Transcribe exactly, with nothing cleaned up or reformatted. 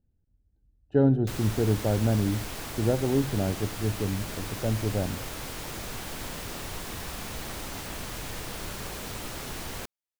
Jones was considered by many to revolutionize the position of defensive end.